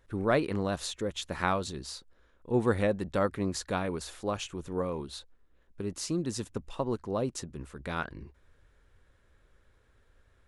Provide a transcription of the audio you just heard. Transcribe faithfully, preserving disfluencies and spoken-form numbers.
To right and left stretched the houses. Overhead, the darkening sky was flushed with rose, but it seemed as if the public lights had been forgotten.